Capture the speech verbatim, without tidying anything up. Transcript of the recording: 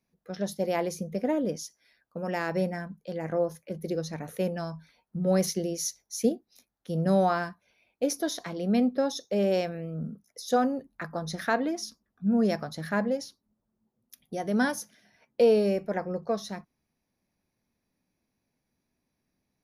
Pues los cereales integrales, como la avena, el arroz, el trigo sarraceno, mueslis, ¿sí? Quinoa. Estos alimentos eh, son aconsejables, muy aconsejables, y además eh, por la glucosa